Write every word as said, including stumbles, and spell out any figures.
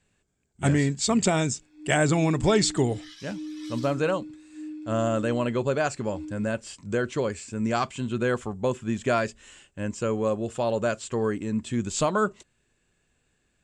Yes. I mean, sometimes guys don't want to play school. Yeah, sometimes they don't. Uh, they want to go play basketball, and that's their choice. And the options are there for both of these guys. And so uh, we'll follow that story into the summer.